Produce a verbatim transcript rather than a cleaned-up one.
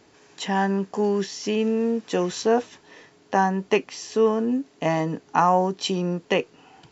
Chan Khun Sing Joseph Tan Teck Soon and Oon Jin Teik